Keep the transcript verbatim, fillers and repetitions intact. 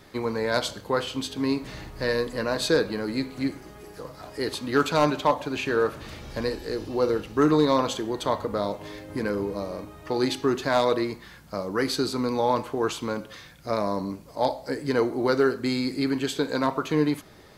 When they asked the questions to me, and, and I said, you know, you, you, it's your time to talk to the sheriff, and it, it, whether it's brutally honesty, we'll talk about, you know, uh, police brutality, uh, racism in law enforcement, um, all, you know, whether it be even just an opportunity.